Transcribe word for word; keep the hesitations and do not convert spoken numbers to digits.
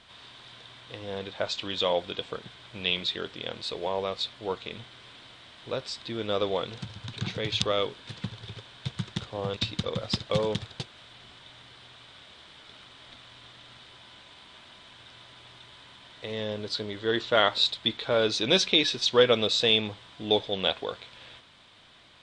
and it has to resolve the different names here at the end. So while that's working, let's do another one. To trace route con T O S O. And it's going to be very fast because in this case it's right on the same local network.